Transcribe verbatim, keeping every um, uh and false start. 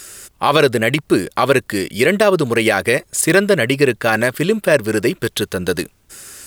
அவரது நடிப்பு அவருக்கு இரண்டாவது முறையாக சிறந்த நடிகருக்கான ஃபிலிம்பேர் விருதைப் பெற்றுத்தந்தது.